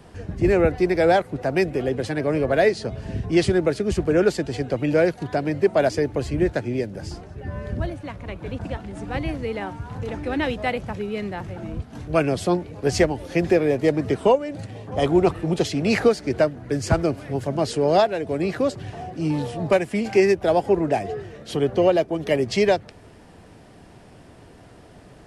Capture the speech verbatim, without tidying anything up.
Tiene, tiene que haber justamente la inversión económica para eso. Y es una inversión que superó los setecientos mil dólares justamente para hacer posible estas viviendas. ¿Cuáles son las características principales de, la, de los que van a habitar estas viviendas de Medellín? Bueno, son, decíamos, gente relativamente joven, algunos muchos sin hijos que están pensando en conformar su hogar con hijos, y un perfil que es de trabajo rural, sobre todo la cuenca lechera.